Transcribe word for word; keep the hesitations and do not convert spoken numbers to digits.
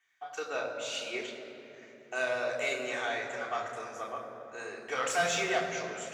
da bir şiir, eee, en nihayetine baktığın zaman. Eee, görsel şiir yapmış oluyorsun